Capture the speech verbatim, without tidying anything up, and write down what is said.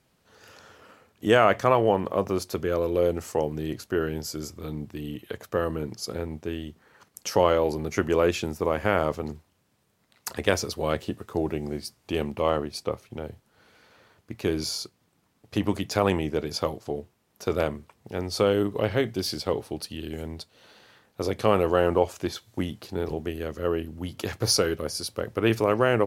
Yeah, I kind of want others to be able to learn from the experiences and the experiments and the trials and the tribulations that I have, and I guess that's why I keep recording these D M diary stuff, you know, because people keep telling me that it's helpful to them, and so I hope this is helpful to you. And as I kind of round off this week, and it'll be a very weak episode, I suspect, but if I round off